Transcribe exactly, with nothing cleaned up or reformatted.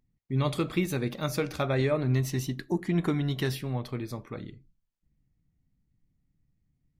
Une entreprise avec un seul travailleur ne nécessite aucune communication entre les employés.